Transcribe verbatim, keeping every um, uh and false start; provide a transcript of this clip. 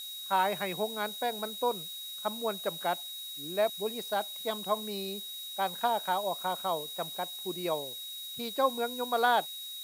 ขายให้โรงงานแป้งมันต้นคำมวลจำกัดและบริษัทเทียมทองมีการค้าขาออกขาเข้าจำกัดผู้เดียวที่เจ้าเมืองยมราช